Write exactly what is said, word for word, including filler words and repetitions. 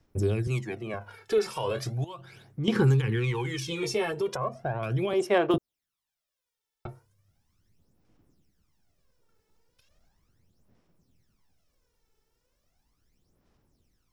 责任自己决定啊，这个是好的。只不过你可能感觉犹豫，是因为现在都涨起来了，你万一现在都